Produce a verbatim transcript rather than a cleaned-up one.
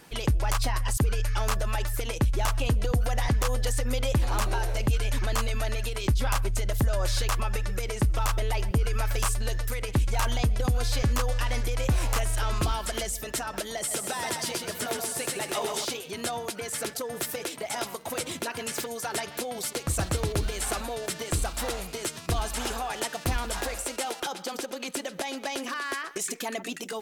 Watch out, I spit it on the mic, feel it. Y'all can't do what I do, just admit it. I'm about to get it, money, money, get it. Drop it to the floor, shake my big bitties, bopping like did it. My face look pretty, y'all ain't doing shit new, I done did it. Cause I'm marvelous, fantabulous, a bad chick. The flow sick like oh shit, you know this, I'm too fit to ever quit. Knocking these fools out like pool sticks. I do this, I move this, I prove this. Bars be hard like a pound of bricks. It go up, jumps the boogie to the bang bang high. It's the kind of beat that go